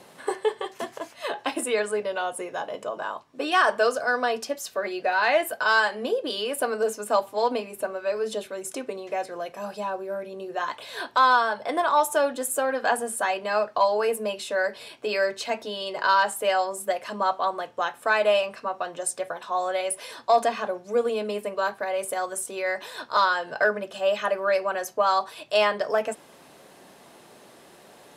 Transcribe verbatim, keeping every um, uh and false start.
I seriously did not see that until now. But yeah, those are my tips for you guys. Uh, maybe some of this was helpful. Maybe some of it was just really stupid and you guys were like, oh yeah, we already knew that. Um, and then also, just sort of as a side note, always make sure that you're checking uh, sales that come up on like Black Friday and come up on just different holidays. Ulta had a really amazing Black Friday sale this year. Um, Urban Decay had a great one as well. And like I